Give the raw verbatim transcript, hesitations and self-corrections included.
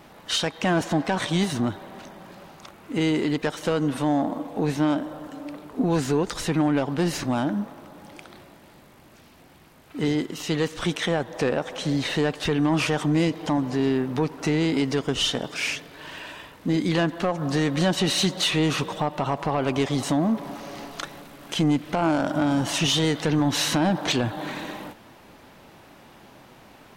Chacun a son charisme et les personnes vont aux uns ou aux autres selon leurs besoins. Et c'est l'esprit créateur qui fait actuellement germer tant de beauté et de recherche. Mais il importe de bien se situer, je crois, par rapport à la guérison, qui n'est pas un sujet tellement simple.